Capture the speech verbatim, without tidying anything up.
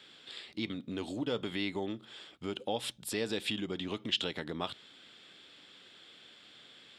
Eben eine Ruderbewegung wird oft sehr, sehr viel über die Rückenstrecker gemacht.